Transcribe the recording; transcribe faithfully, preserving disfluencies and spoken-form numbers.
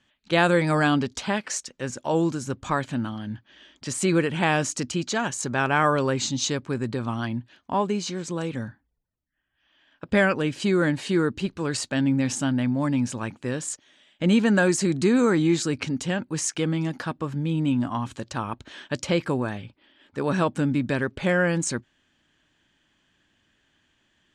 gathering around a text as old as the Parthenon to see what it has to teach us about our relationship with the divine all these years later. Apparently, fewer and fewer people are spending their Sunday mornings like this, and even those who do are usually content with skimming a cup of meaning off the top, a takeaway that will help them be better parents or